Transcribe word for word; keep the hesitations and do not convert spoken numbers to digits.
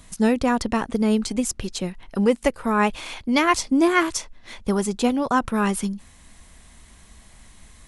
There's no doubt about the name to this picture, and with the cry, "Nat! Nat!" there was a general uprising.